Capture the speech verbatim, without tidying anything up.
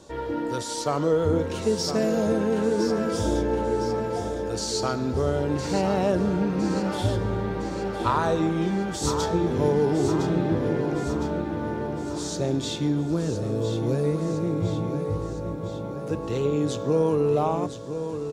The summer kisses, the sunburned hands I used to hold, since you went away, the days grow long.